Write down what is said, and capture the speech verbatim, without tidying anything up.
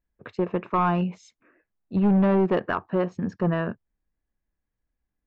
advice, you know that that person's going to